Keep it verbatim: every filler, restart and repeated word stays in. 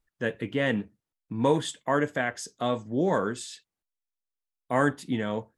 that, again, most artifacts of wars aren't, you know,